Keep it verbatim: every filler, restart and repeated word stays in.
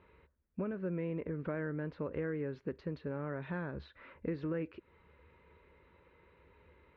One of the main environmental areas that Tintinara has is Lake